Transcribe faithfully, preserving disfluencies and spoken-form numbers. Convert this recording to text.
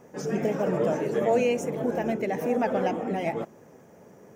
Y tres dormitorios. Hoy es justamente la firma con la, la